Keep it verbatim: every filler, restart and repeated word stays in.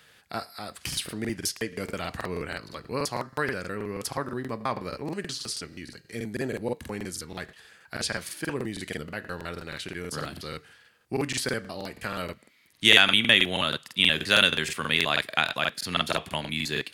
I, I, for me, the scapegoat that I probably would have is like, well, it's hard to pray that, or well, it's hard to read my Bible that. Well, let me just listen to music. And then at what point is it like, I just have filler music in the background rather than actually doing something? Right. So what would you say about like kind of... Yeah, I mean, you may want to, you know, because I know there's for me, like, I, like sometimes I'll put on music